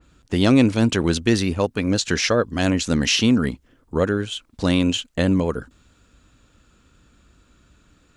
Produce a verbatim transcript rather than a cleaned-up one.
The young inventor was busy helping Mister Sharp manage the machinery, rudders, planes, and motor.